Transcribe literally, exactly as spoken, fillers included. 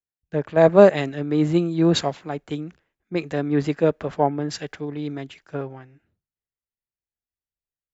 The clever and amazing use of lighting make the musical performance a truly magical one.